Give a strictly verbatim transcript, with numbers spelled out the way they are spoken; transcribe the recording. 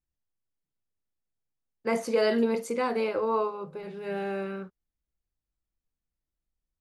L'hai studiata all'università te o per... eh,